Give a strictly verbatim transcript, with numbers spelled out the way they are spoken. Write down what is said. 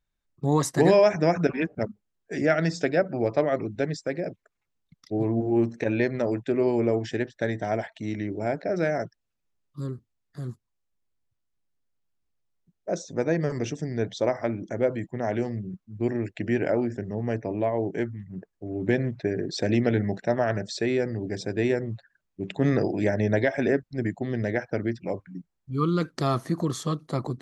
وهو استجاب. وهو واحدة واحدة بيفهم. يعني استجاب، هو طبعا قدامي استجاب. و- واتكلمنا، قلت له لو شربت تاني تعالى احكي لي، وهكذا يعني. حلو. حلو. بس فدايما بشوف ان بصراحة الآباء بيكون عليهم دور كبير قوي في ان هم يطلعوا ابن وبنت سليمة للمجتمع نفسيا وجسديا. وتكون يعني نجاح الابن بيكون من نجاح تربية الأب ليه. بيقول لك في كورسات كنت